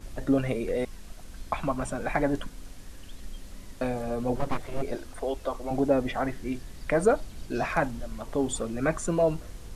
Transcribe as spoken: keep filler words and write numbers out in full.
كانت لونها ايه، احمر مثلا، الحاجه دي آه، موجوده في في اوضتك، موجوده مش عارف ايه كذا، لحد ما توصل لماكسيمم